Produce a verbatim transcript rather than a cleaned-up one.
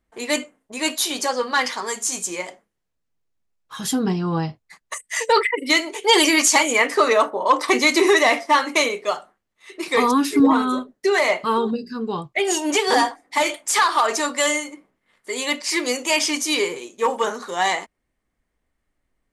一个一个剧叫做《漫长的季节》，好像没有哎。我感觉那个就是前几年特别火，我感觉就有点像那个那个剧啊，是的样子。吗？对，啊，我没看过。哎，你你这个还恰好就跟一个知名电视剧有吻合，哎。